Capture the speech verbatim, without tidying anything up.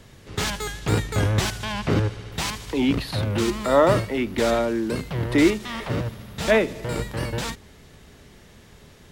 X de un égale T. Hey!